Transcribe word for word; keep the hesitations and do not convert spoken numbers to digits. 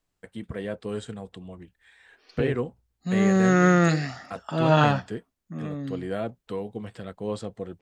aquí para allá, todo eso en automóvil. Sí. Pero eh, Mm, realmente, ah, actualmente, en la mm. actualidad, todo como está la cosa por el